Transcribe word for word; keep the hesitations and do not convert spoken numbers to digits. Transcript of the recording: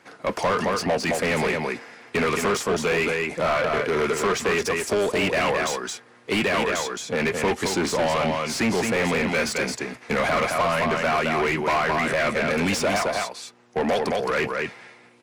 apartments, multifamily. You know, the you first know, full day, uh, uh, the first day, it's a full eight hours. Eight hours, and it focuses on single-family investing. You know, how to find, evaluate, buy, rehab, and lease a house, or multiple, right?